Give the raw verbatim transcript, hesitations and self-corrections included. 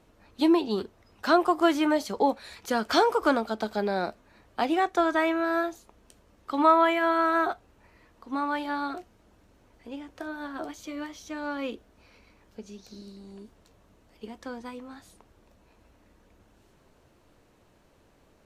ゆみりん、韓国事務所。お、じゃあ韓国の方かな。ありがとうございます。こんばんはよー。こんばんはよー。ありがとう。わっしょいわっしょい。おじぎー。ありがとうございます。